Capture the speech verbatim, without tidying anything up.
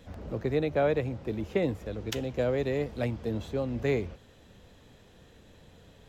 Lo que tiene que haber es inteligencia, lo que tiene que haber es la intención de...